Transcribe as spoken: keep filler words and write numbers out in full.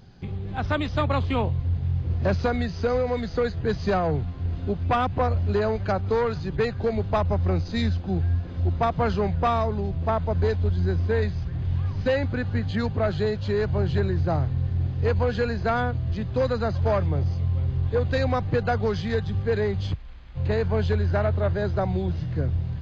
Essa missão para o senhor? Essa missão é uma missão especial. O Papa Leão quatorze, bem como o Papa Francisco, o Papa João Paulo, o Papa Bento dezesseis, sempre pediu para a gente evangelizar. Evangelizar de todas as formas. Eu tenho uma pedagogia diferente, que é evangelizar através da música.